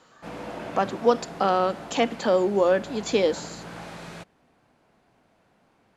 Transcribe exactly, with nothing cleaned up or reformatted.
But what a capital word it is!